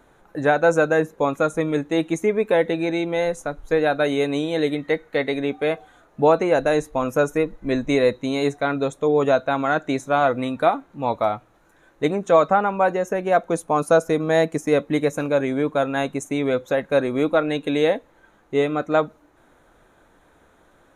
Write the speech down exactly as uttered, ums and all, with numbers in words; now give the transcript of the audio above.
ज़्यादा से ज़्यादा स्पॉन्सरशिप मिलती है। किसी भी कैटेगरी में सबसे ज़्यादा ये नहीं है, लेकिन टेक कैटेगरी पे बहुत ही ज़्यादा स्पॉन्सरशिप मिलती रहती है। इस कारण दोस्तों वो जाता है हमारा तीसरा अर्निंग का मौका। लेकिन चौथा नंबर, जैसे कि आपको स्पॉन्सरशिप में किसी एप्लीकेशन का रिव्यू करना है, किसी वेबसाइट का रिव्यू करने के लिए, ये मतलब